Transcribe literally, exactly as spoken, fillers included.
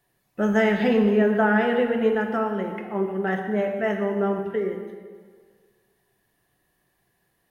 Byddai'r rheini yn dda i rywun i Nadolig, ond wnaeth neb feddwl mewn pryd.